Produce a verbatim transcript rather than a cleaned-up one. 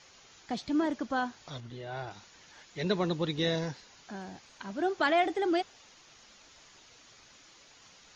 கஷ்டமா இருக்குப்பா. அப்படியா? என்ன பண்ண போறீங்க? அவரும் பல இடத்துல